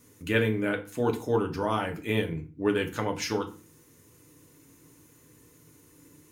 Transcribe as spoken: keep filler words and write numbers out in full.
getting that fourth quarter drive in where they've come up short